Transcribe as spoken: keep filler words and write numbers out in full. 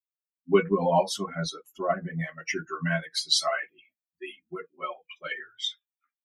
Whitwell also has a thriving amateur dramatic society, the Whitwell Players.